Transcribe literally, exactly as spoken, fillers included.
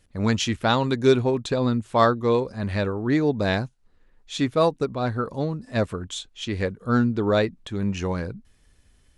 And when she found a good hotel in Fargo and had a real bath, she felt that by her own efforts she had earned the right to enjoy it.